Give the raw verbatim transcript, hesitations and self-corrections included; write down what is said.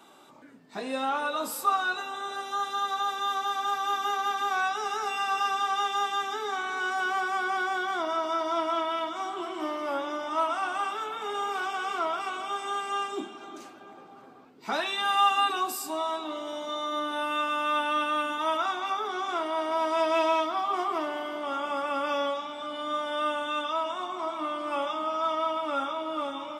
حي على الصلاة حي على الصلاة